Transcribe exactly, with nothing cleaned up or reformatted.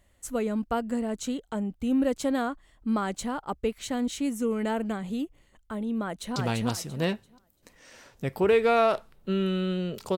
स्वयंपाकघराची अंतिम रचना माझ्या अपेक्षांशी जुळणार नाही आणि माझ्या 決まりますよね。で、これが、うーん、こ